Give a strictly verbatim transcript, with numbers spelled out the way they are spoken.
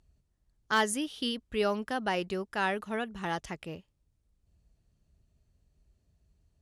আজি সি প্ৰিয়ংকা বাইদেউ কাৰ ঘৰত ভাড়া থাকে